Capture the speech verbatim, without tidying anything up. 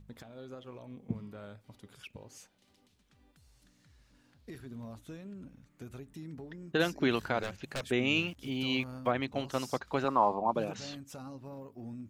Wir kennen uns auch schon lange und äh, macht wirklich Spass. Tranquilo, cara. Fica bem e vai me contando qualquer coisa nova. Um abraço.